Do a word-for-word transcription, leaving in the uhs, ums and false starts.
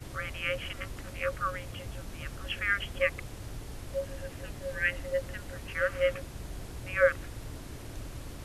Radiation into the upper reaches of the atmosphere is checked. This is a simple rise in the temperature of the Earth.